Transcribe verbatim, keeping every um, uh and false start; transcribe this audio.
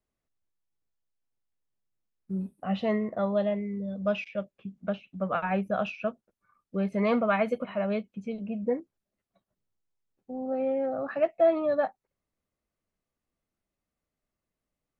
مم. عشان اولا بشرب ك- بش... ببقى عايزه اشرب، وثانيا ببقى عايزه اكل حلويات كتير جدا، و... وحاجات تانية بقى.